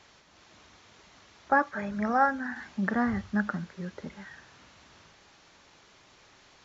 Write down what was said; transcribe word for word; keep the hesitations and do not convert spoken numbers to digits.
Папа и Милана играют на компьютере.